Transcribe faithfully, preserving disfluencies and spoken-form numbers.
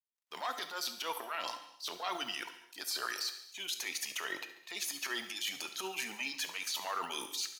The market doesn't joke around, so why wouldn't you? Get serious. Choose Tasty Trade. Tasty Trade gives you the tools you need to make smarter moves.